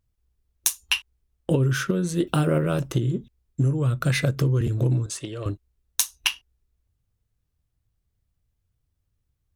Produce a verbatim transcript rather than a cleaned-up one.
Orushozi Ararati n'orwakashatu oburaingwa omu nsi yoona.